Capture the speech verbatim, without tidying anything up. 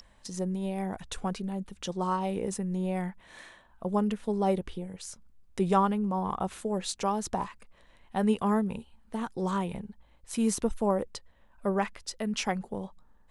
is in the air, a twenty-ninth of July is in the air. A wonderful light appears. The yawning maw of force draws back, and the army, that lion, sees before it, erect and tranquil,